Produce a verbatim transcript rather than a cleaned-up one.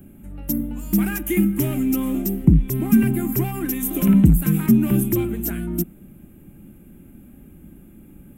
But I keep going on, more like a rolling stone, cause I have no stopping time.